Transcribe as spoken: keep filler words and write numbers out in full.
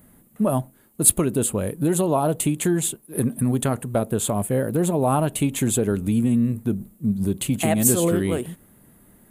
Well, let's put it this way. There's a lot of teachers, and, and we talked about this off air, there's a lot of teachers that are leaving the the teaching Absolutely. industry